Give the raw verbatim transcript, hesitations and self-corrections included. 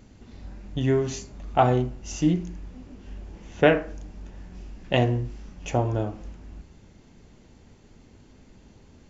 U I C Fab and Chomel